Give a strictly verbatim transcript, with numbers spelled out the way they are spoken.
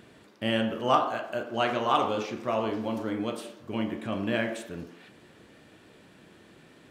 And a lot, like a lot of us, you're probably wondering what's going to come next. And